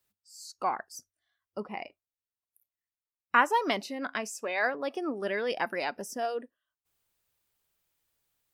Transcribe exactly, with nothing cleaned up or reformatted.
Scars. Okay. As I mentioned, I swear, like in literally every episode,